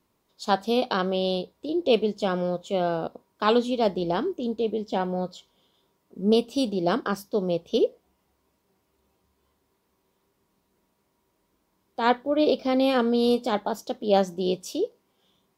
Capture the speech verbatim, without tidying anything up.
সাথে আমি তিন টেবিল চামচ কালো জিরা দিলাম, তিন টেবিল চামচ মেথি দিলাম, আস্ত মেথি। তারপরে এখানে আমি চার পাঁচটা পেঁয়াজ দিয়েছি।